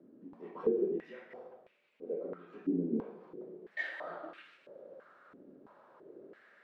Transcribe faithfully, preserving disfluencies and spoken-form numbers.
des prêtres et des diacres de la communauté des meneurs.